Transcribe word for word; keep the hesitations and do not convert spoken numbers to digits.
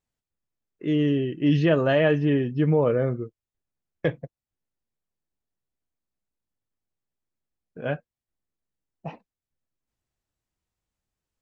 e, e geleia de, de morango, né?